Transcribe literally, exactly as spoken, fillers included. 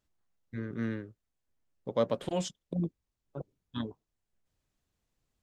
うんうん。だからやっぱ投資、うん